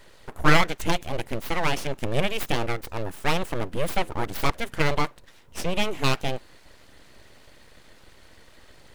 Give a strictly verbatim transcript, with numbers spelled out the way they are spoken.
We are to take into consideration community standards and refrain from abusive or deceptive conduct, cheating, hacking,